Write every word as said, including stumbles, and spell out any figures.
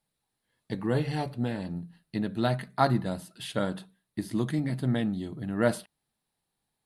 A grayhaired man in a black Adidas shirt is looking at a menu in a restaurant.